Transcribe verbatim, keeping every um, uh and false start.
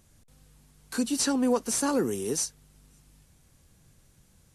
Could you tell me what the salary is?